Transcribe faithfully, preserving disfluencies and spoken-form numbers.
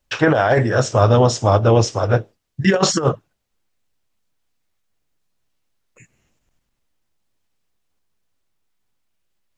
مشكلة عادي، اسمع ده واسمع ده واسمع ده. دي اصلا